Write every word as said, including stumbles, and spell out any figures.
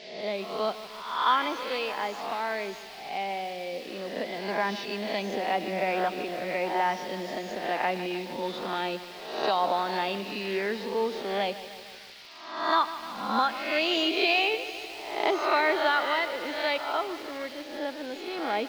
Like, well, honestly, as far as uh, you know, putting it in the grand scheme of things, like, I've been very lucky and very blessed in the sense of like I moved most of my job online a few years ago, so like not much really changed as far as that went. It was like, oh, so we're just living the same life